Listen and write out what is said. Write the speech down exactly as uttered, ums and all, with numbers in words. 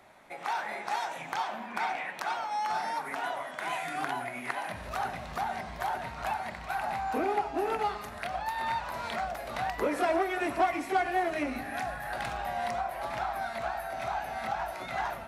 Looks like we're getting this party started early.